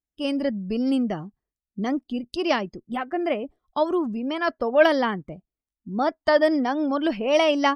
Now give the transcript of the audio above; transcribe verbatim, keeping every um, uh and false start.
ಕೇಂದ್ರದ್ ಬಿಲ್‌ನಿಂದ ನಂಗ್ ಕಿರ್ಕಿರಿ ಆಯ್ತು ಯಾಕಂದ್ರೆ ಅವ್ರು ವಿಮೆನ ತಗೊಳಲ್ಲ ಅಂತೆ, ಮತ್ ಅದನ್ ನಂಗ್ ಮೊದ್ಲು ಹೇಳೇ ಇಲ್ಲ.